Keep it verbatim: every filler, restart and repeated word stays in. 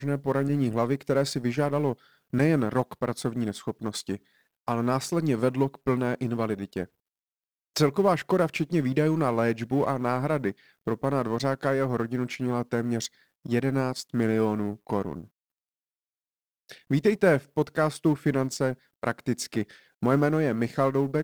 poranění hlavy, které si vyžádalo nejen rok pracovní neschopnosti, ale následně vedlo k plné invaliditě. Celková škoda včetně výdajů na léčbu a náhrady pro pana Dvořáka a jeho rodinu činila téměř jedenáct milionů korun. Vítejte v podcastu Finance prakticky. Moje jméno je Michal Doubek